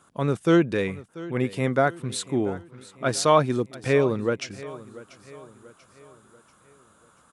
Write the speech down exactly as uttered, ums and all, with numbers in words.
On the third day, when he came back from school, I saw he looked pale and wretched.